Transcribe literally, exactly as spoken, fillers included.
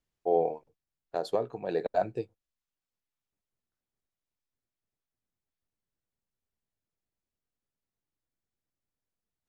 o casual, como elegante.